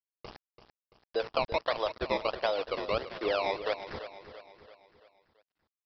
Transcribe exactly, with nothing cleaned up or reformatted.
de per la seva marcada tendència al